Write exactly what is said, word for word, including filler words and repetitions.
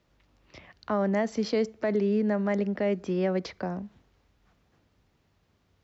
А у нас еще есть Полина, маленькая девочка.